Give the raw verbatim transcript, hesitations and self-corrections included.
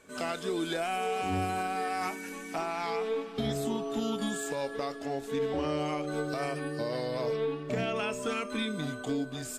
de olhar, ah, isso tudo só pra confirmar, ah, ah, que ela sempre me cobiça.